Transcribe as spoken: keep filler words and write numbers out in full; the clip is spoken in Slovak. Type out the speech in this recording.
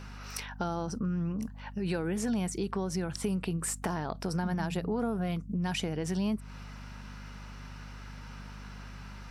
uh, your resilience equals your thinking style. To znamená, že úroveň našej reziliencie